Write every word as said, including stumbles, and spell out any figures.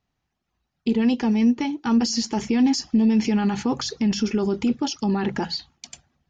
Irónicamente, ambas estaciones no mencionan a Fox en sus logotipos o marcas.